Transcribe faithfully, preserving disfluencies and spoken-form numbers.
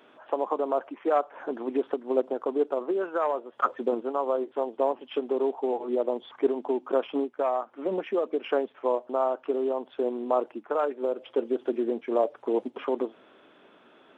Samochodem marki Fiat dwudziestodwuletnia kobieta wyjeżdżała ze stacji benzynowej, chcąc dołączyć się do ruchu, jadąc w kierunku Kraśnika, wymusiła pierwszeństwo na kierującym marki Chrysler, czterdziestodziewięciolatku. Doszło do